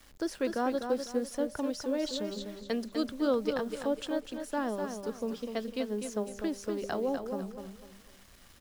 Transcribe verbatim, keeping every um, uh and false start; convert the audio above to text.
Thus regarded with sincere commiseration and goodwill the unfortunate exiles to whom he had given so princely a welcome.